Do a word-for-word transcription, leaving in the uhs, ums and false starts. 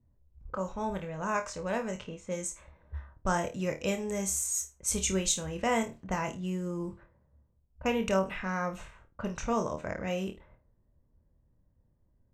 go home and relax or whatever the case is, but you're in this situational event that you kind of don't have control over, right?